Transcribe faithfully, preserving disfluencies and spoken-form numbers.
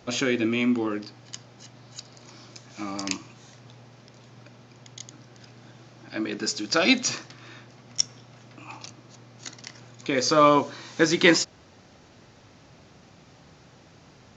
I'll show you the main board. Um, I made this too tight. Okay, so as you can see,